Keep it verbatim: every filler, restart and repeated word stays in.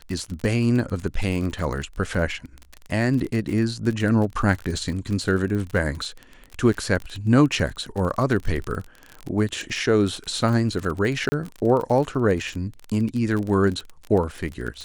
is the bane of the paying teller's profession, and it is the general practice in conservative banks to accept no checks or other paper which shows signs of erasure or alteration in either words or figures.